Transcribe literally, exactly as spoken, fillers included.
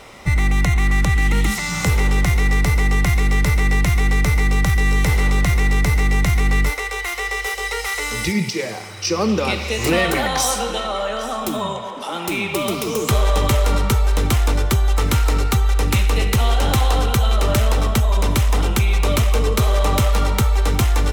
D J Chandan Remix.